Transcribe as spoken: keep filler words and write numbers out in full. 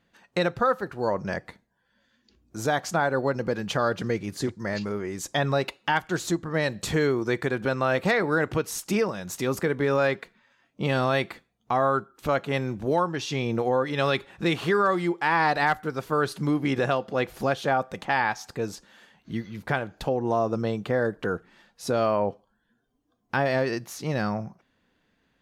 In a perfect world, Nick, Zack Snyder wouldn't have been in charge of making Superman movies. And like after Superman two, they could have been like, hey, we're going to put Steel in. Steel's going to be like, you know, like our fucking War Machine, or, you know, like the hero you add after the first movie to help like flesh out the cast, because you, you've kind of told a lot of the main character. So I, I it's, you know,